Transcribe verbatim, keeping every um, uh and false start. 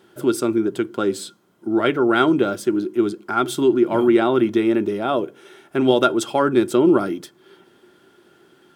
It was something that took place right around us. It was it was absolutely our reality day in and day out. And while that was hard in its own right,